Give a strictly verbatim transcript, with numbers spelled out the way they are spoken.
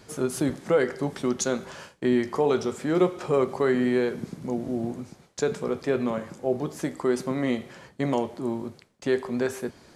Civic projekt uključen i College of Europe koji je u četvorotjednoj obuci koju smo mi imali tijekom deset